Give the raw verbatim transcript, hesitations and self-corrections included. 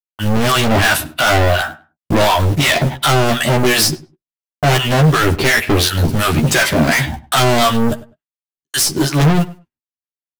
a million and a half uh, long. Yeah. Um, and there's a number of characters in this movie. Definitely. Um, this, this, let me